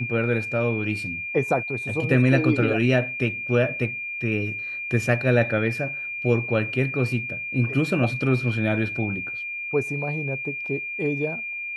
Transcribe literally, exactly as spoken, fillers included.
un poder del Estado durísimo. Exacto, esos Aquí son los también la que dirán. Contraloría te, cua- te, te, te saca la cabeza por cualquier cosita, incluso Exacto. nosotros los funcionarios públicos. Pues imagínate que ella